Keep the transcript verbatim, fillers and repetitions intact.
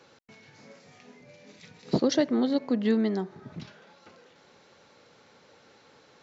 слушать музыку дюмина